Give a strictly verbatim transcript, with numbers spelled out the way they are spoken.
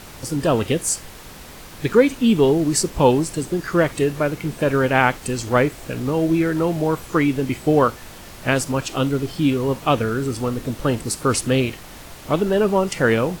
some delegates. The great evil, we supposed, has been corrected by the Confederate Act is rife, and though we are no more free than before, as much under the heel of others as when the complaint was first made, are the men of Ontario,